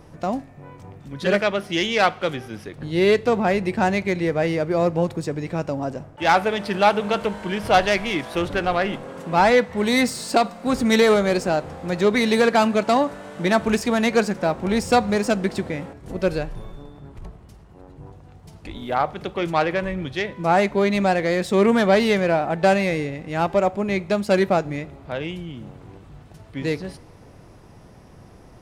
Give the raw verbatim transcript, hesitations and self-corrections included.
बताऊं? मुझे लगा बस यही आपका बिजनेस है। ये तो भाई दिखाने के लिए भाई, अभी और बहुत कुछ अभी दिखाता हूँ, आजा। यहाँ से मैं चिल्ला दूंगा तो पुलिस आ जाएगी, सोच लेना भाई। भाई पुलिस सब कुछ मिले हुए मेरे साथ, मैं जो भी इलीगल काम करता हूँ बिना पुलिस के मैं नहीं कर सकता। पुलिस सब मेरे साथ बिक चुके हैं। उतर जा। यहाँ पे तो कोई मारेगा नहीं मुझे भाई, कोई नहीं मारेगा। ये शोरूम है भाई, ये मेरा अड्डा नहीं है ये। यहाँ पर अपन एकदम शरीफ आदमी है भाई। बिजनेस